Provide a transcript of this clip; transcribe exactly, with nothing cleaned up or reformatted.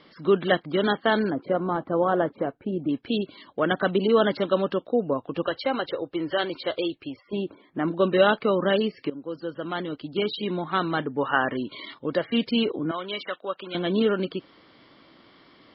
Goodluck Jonathan na chama tawala cha P D P wanakabiliwa na changamoto kubwa kutoka chama cha upinzani cha A P C na mgombea wake wa urais, kiongozi wa zamani wa kijeshi Muhammad Buhari. Utafiti unaonyesha kuwa kinyang'anyiro ni